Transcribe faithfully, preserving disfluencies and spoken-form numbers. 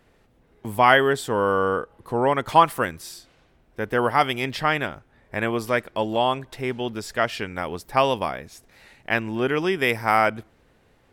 virus or corona conference that they were having in China. And it was like a long table discussion that was televised. And literally they had